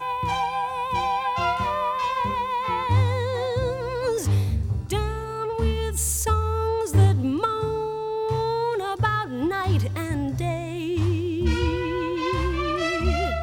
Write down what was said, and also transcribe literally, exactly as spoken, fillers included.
Down with songs that moan about night and day.